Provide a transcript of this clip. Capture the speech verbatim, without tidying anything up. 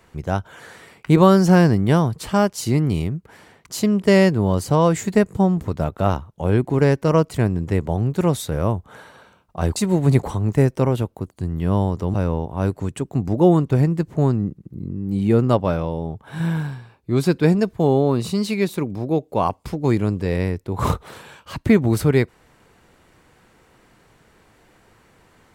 입니다. 이번 사연은요, 차지은님. 침대에 누워서 휴대폰 보다가 얼굴에 떨어뜨렸는데 멍들었어요. 아이고, 지 부분이 광대에 떨어졌거든요. 너무 아요. 아이고, 조금 무거운 또 핸드폰이었나봐요. 요새 또 핸드폰 신식일수록 무겁고 아프고 이런데 또 하필 모서리에